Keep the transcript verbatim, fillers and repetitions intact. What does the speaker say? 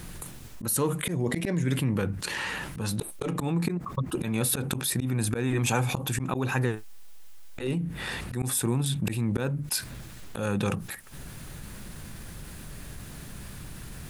بس هو كده هو كده كده مش بريكنج باد. بس دارك ممكن احطه يعني يا اسطى التوب ثلاثة بالنسبه لي، مش عارف احط فيهم اول حاجه ايه. جيم اوف ثرونز، بريكنج باد، دارك.